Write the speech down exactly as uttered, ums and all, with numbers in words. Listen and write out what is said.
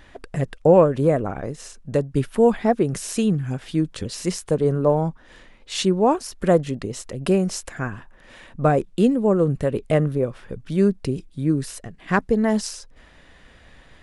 at all realized that before having seen her future sister-in-law, she was prejudiced against her by involuntary envy of her beauty, youth, and happiness,